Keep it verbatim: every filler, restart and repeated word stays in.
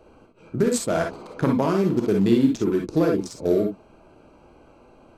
This fact, combined with the need to replace old